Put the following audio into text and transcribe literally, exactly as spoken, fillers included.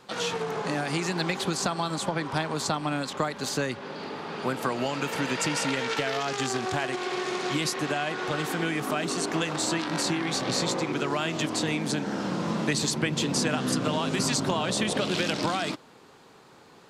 You know, he's in the mix with someone and swapping paint with someone, and it's great to see. Went for a wander through the T C M garages and paddock yesterday. Plenty of familiar faces. Glenn Seaton's here. He's assisting with a range of teams and their suspension setups and the like. This is close. Who's got the better break?